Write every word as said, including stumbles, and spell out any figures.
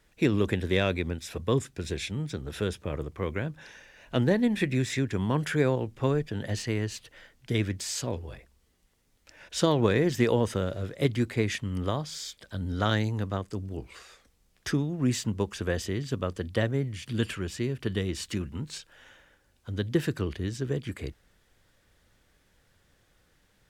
He'll look into the arguments for both positions in the first part of the programme, and then introduce you to Montreal poet and essayist David Solway. Solway is the author of Education Lost and Lying About the Wolf, two recent books of essays about the damaged literacy of today's students and the difficulties of educating.